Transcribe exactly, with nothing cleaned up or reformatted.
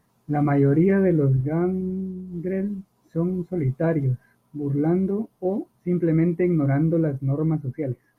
La mayoría de los gangrel son solitarios, burlando o simplemente ignorando las normas sociales.